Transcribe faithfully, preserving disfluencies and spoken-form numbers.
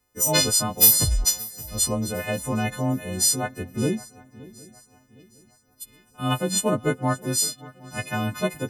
For all the samples, as long as our headphone icon is selected blue. And if I just want to bookmark this, I can click the